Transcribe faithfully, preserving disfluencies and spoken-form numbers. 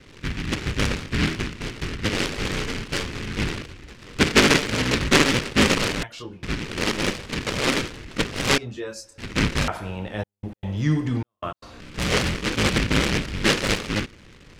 Actually ingest caffeine and, and you do not.